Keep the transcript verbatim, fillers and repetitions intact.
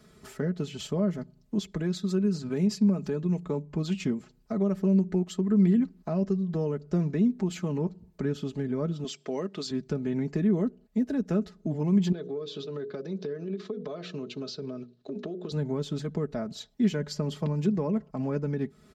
ofertas de soja, os preços eles vêm se mantendo no campo positivo. Agora, falando um pouco sobre o milho, a alta do dólar também impulsionou preços melhores nos portos e também no interior. Entretanto, o volume de negócios no mercado interno ele foi baixo na última semana, com poucos negócios reportados. E já que estamos falando de dólar, a moeda americana